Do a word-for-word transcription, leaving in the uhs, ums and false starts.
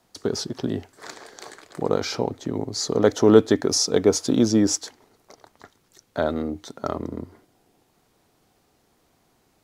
It's basically what I showed you. So electrolytic is, I guess, the easiest, and um,